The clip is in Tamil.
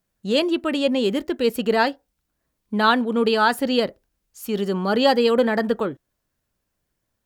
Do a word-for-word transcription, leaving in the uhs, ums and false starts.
ஏன் இப்படி என்னை எதிர்த்துப் பேசுகிறாய்? நான் உன்னுடைய ஆசிரியர். சிறிது மரியாதையோடு நடந்துகொள்.